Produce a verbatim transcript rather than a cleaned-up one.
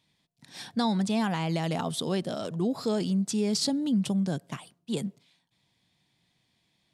那我们今天要来聊聊所谓的如何迎接生命中的改变。